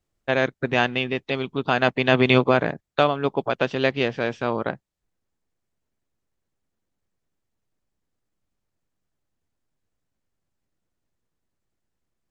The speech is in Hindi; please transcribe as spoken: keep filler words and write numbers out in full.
तरह पे ध्यान नहीं देते, बिल्कुल खाना पीना भी नहीं हो पा रहा है। तब हम लोग को पता चला कि ऐसा ऐसा हो रहा है।